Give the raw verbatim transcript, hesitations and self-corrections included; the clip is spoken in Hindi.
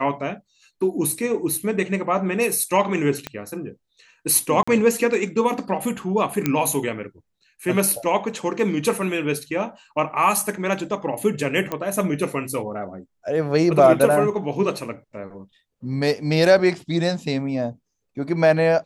होता है, तो उसके उसमें देखने के बाद मैंने स्टॉक में इन्वेस्ट किया, समझे। स्टॉक में इन्वेस्ट किया तो एक दो बार तो प्रॉफिट हुआ, फिर लॉस हो गया मेरे को। फिर मैं स्टॉक को छोड़ के म्यूचुअल फंड में इन्वेस्ट किया, और आज तक मेरा जितना प्रॉफिट जनरेट होता है सब म्यूचुअल फंड से हो रहा है भाई। अरे वही तो बात है, म्यूचुअल फंड को बहुत अच्छा लगता है वो। मे, मेरा भी एक्सपीरियंस सेम ही है, क्योंकि मैंने